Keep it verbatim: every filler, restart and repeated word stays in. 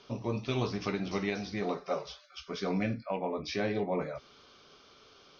en compte les diferents variants dialectals, especialment el valencià i el balear.